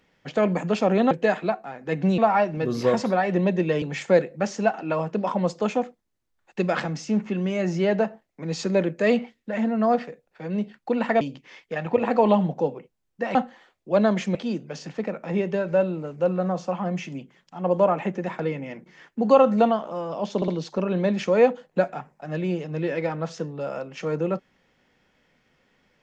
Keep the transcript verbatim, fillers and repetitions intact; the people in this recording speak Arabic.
اشتغل ب حداشر هنا ارتاح، لا ده جنيه، لا عائد مادي حسب بالظبط. العائد المادي اللي هي مش فارق. بس لا لو هتبقى خمستاشر هتبقى خمسين في المية زياده من السالري بتاعي، لا هنا انا وافق. فاهمني؟ كل حاجه بيجي، يعني كل حاجه ولها مقابل. ده أكيد. وانا مش مكيد، بس الفكره هي ده ده ال- ده اللي انا الصراحه همشي بيه. انا بدور على الحته دي حاليا يعني. مجرد ان انا آه، اوصل للاستقرار المالي شويه، لا انا ليه انا ليه اجي على نفس ال- الشويه دول